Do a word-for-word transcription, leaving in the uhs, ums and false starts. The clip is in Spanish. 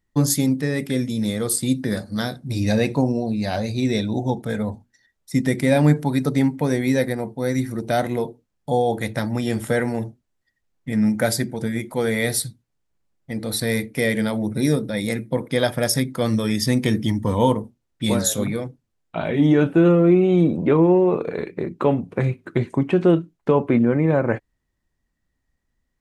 consciente de que el dinero sí te da una vida de comodidades y de lujo, pero si te queda muy poquito tiempo de vida que no puedes disfrutarlo o que estás muy enfermo, en un caso hipotético de eso, entonces quedarían aburridos. De ahí el por qué la frase cuando dicen que el tiempo es oro, pienso Bueno, yo. ahí yo te doy, yo eh, eh, com- es- escucho tu, tu opinión y la respeto.